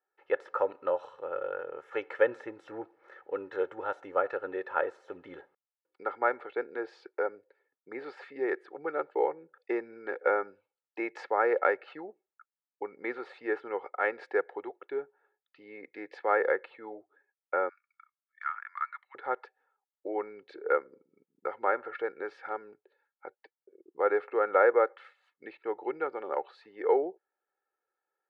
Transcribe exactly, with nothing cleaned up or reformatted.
Jetzt kommt noch äh, Frequenz hinzu und äh, du hast die weiteren Details zum Deal. Nach meinem Verständnis ähm, Mesosphere jetzt umbenannt worden in ähm, D zwei I Q und Mesosphere ist nur noch eins der Produkte, die D zwei I Q ähm, ja, im Angebot hat. Und ähm, nach meinem Verständnis haben, hat, war der Florian Leibert nicht nur Gründer, sondern auch C E O.